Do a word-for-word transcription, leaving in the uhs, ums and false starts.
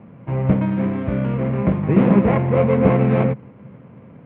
He was up for the running up.